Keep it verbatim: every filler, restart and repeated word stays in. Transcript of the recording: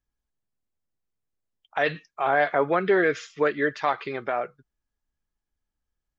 I, I I wonder if what you're talking about